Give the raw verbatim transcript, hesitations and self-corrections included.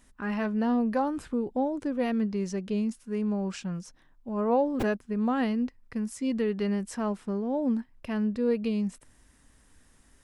I have now gone through all the remedies against the emotions, or all that the mind, considered in itself alone, can do against